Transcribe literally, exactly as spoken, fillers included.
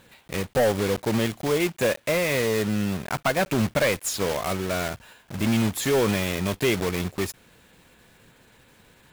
eh, povero come il Kuwait è, mh, ha pagato un prezzo alla diminuzione notevole in questi